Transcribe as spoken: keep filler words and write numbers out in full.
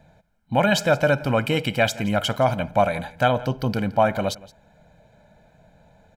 Morjesta ja tervetuloa Geekkikästin jakso kahden pariin. Täällä on tuttuun tyylin paikalla